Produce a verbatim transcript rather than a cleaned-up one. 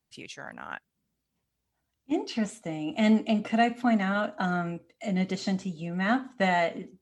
future or not. Interesting. And and could I point out, um, in addition to U M A P, that